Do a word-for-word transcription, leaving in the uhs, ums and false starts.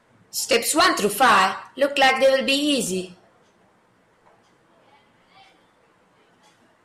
Steps one through five look like they will be easy.